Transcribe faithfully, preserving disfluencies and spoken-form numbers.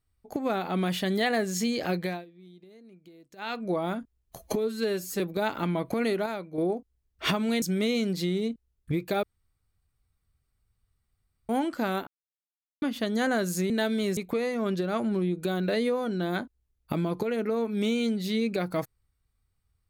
ahabw'okuba amashanyarazi agabaire nigetagwa kukozesibwa amakorero ago hamwe mingi bikaba kwonka amashanyarazi n'amaizi kweyongyera omu Uganda yoona amakorero mingi gakafa